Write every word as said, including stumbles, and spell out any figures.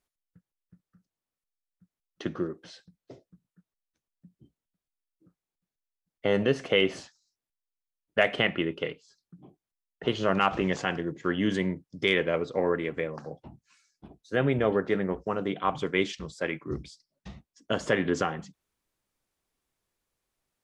to groups. And in this case, that can't be the case. Patients are not being assigned to groups. We're using data that was already available. So then we know we're dealing with one of the observational study groups, uh, study designs.